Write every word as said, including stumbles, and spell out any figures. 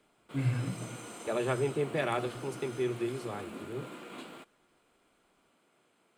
Uhum. Ela já vem temperada com os temperos deles lá, entendeu?